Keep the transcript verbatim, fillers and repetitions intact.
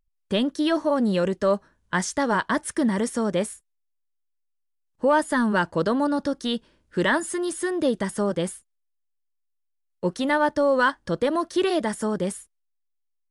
天気予報によると、明日は暑くなるそうです。ホアさんは子供の時、フランスに住んでいたそうです。沖縄島はとてもきれいだそうです。